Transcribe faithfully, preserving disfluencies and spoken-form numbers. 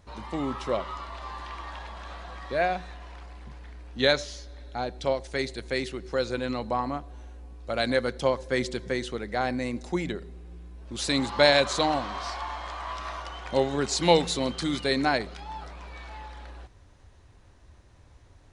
the food truck. Yeah? Yes, I talked face-to-face with President Obama, but I never talked face-to-face with a guy named Queter who sings bad songs over at Smokes on Tuesday night.